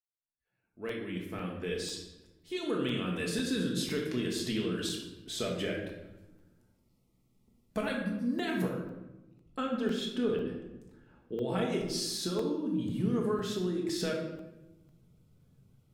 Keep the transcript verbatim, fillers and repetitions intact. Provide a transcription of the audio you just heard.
Right where you found this. Humor me on this. This isn't strictly a Steelers subject. But I've never understood why it's so universally accepted